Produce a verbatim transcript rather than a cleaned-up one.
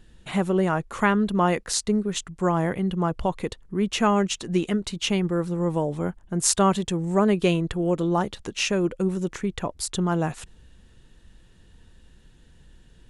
Heavily I crammed my extinguished briar into my pocket, recharged the empty chamber of the revolver, and started to run again toward a light that showed over the treetops to my left.